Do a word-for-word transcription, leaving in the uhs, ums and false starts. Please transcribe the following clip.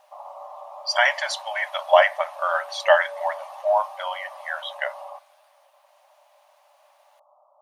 Scientists believe that life on Earth started more than four billion years ago.